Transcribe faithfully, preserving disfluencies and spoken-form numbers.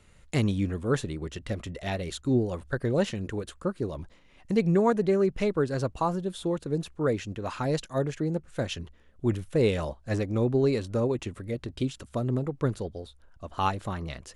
Any university which attempted to add a school of percolation to its curriculum and ignore the daily papers as a positive source of inspiration to the highest artistry in the profession would fail as ignobly as though it should forget to teach the fundamental principles of high finance.